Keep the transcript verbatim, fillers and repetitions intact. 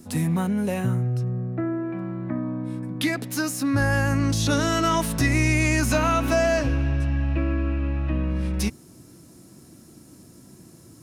den man lernt. Gibt es Menschen auf dieser Welt,